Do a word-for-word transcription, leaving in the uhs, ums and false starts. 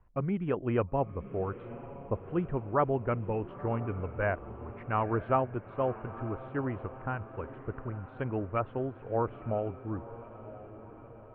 Immediately above the forts, the fleet of rebel gunboats joined in the battle, which now resolved itself into a series of conflicts between single vessels or small groups.